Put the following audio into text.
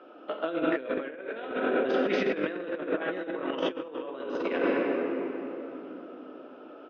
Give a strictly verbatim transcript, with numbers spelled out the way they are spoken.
en què aparega explícitament la campanya de promoció del valencià.